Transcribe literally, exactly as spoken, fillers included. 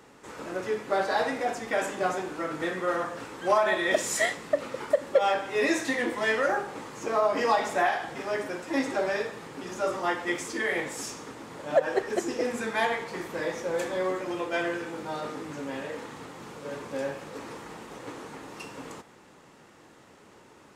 And a good question. I think that's because he doesn't remember what it is. But it is chicken flavor, so he likes that. He likes the taste of it. He just doesn't like the experience. Uh, it's the enzymatic toothpaste, so it may work a little better than the non-enzymatic. But, uh,